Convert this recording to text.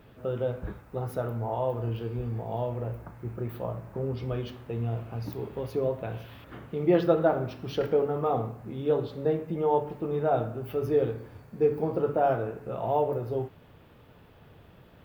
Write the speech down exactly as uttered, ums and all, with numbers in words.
para lançar uma obra, gerir uma obra e por aí fora, com os meios que tenha ao seu alcance. Em vez de andarmos com o chapéu na mão e eles nem tinham a oportunidade de fazer, de contratar obras ou